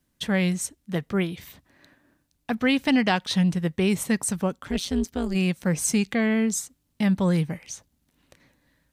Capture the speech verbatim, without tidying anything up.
Troy's The Brief. A brief introduction to the basics of what Christians believe for seekers and believers.